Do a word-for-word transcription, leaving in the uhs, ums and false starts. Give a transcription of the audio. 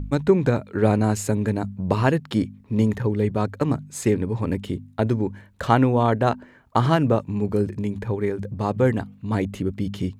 ꯃꯇꯨꯡꯗ ꯔꯥꯅꯥ ꯁꯪꯒꯥꯅ ꯚꯥꯔꯠꯀꯤ ꯅꯤꯡꯊꯧ ꯂꯩꯕꯥꯛ ꯑꯃ ꯁꯦꯝꯅꯕ ꯍꯣꯠꯅꯈꯤ, ꯑꯗꯨꯕꯨ ꯈꯥꯅꯨꯋꯥꯗ ꯑꯍꯥꯟꯕ ꯃꯨꯘꯜ ꯅꯤꯡꯊꯧꯔꯦꯜ ꯕꯥꯕꯔꯅ ꯃꯥꯏꯊꯤꯕ ꯄꯤꯈꯤ꯫